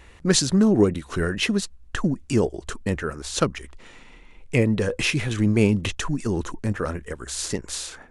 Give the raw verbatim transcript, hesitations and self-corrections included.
Missus Milroy declared she was too ill to enter on the subject, and uh, she has remained too ill to enter on it ever since.